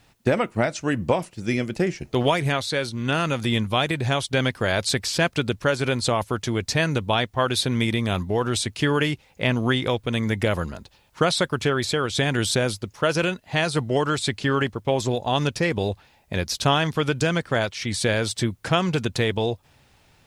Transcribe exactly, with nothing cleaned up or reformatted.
Democrats rebuffed the invitation. The White House says none of the invited House Democrats accepted the president's offer to attend the bipartisan meeting on border security and reopening the government. Press Secretary Sarah Sanders says the president has a border security proposal on the table, and it's time for the Democrats, she says, to come to the table